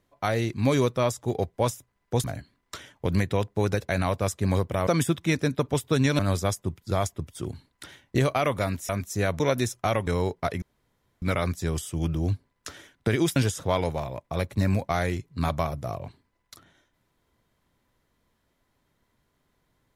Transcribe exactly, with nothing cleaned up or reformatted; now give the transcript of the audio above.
aj moju otázku o post... post- Odmietol odpovedať aj na otázky môjho práva. Tam súdky je tento postoj nielen zástup, zástupcu. Jeho arogancia v súlade s arogiou a ignoranciou súdu, ktorý ústne, že schvaľoval, ale k nemu aj nabádal.